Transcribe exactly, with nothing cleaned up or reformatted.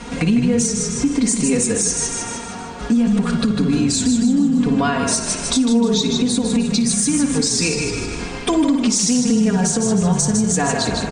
alegrias e tristezas. E é por tudo isso e muito mais que hoje resolvi dizer a você tudo o que sinto em relação à nossa amizade.